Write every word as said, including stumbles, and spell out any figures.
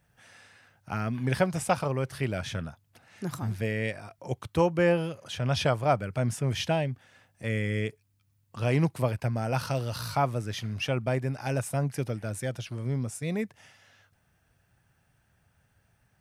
מלחמת הסחר לא התחילה השנה. נכון. ואוקטובר, שנה שעברה, ב-אלפיים עשרים ושתיים, ראינו כבר את המהלך הרחב הזה של ממשל ביידן על הסנקציות על תעשיית השבבים הסינית,